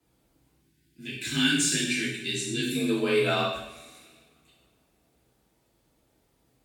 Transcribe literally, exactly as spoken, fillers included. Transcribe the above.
The concentric is lifting the weight up.